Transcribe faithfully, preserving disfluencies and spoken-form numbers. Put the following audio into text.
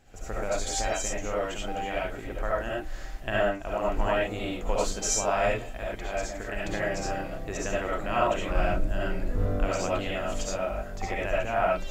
with Professor Scott Saint George in the geography department, and at one point he posted a slide advertising for interns in his dendrochronology lab, and I was lucky enough to, to get that job.